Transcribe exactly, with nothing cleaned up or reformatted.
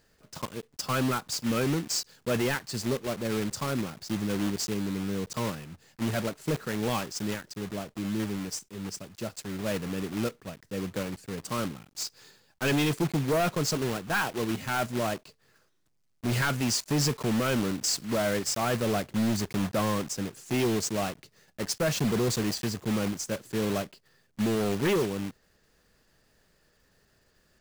t- time-lapse moments where the actors looked like they were in time-lapse, even though we were seeing them in real time. And you had like flickering lights, and the actor would like be moving this in this like juttery way that made it look like they were going through a time-lapse. And I mean, if we could work on something like that, where we have like we have these physical moments where it's either like music and dance, and it feels like expression, but also these physical moments that feel like more real and